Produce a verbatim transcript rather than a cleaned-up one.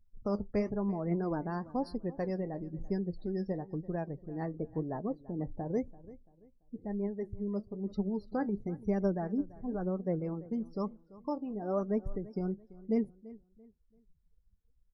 Doctor Pedro Moreno Badajo, secretario de la División de Estudios de la Cultura Regional de Curlagos. Buenas tardes. Y también recibimos con mucho gusto al licenciado David Salvador de León Rizo, coordinador de extensión del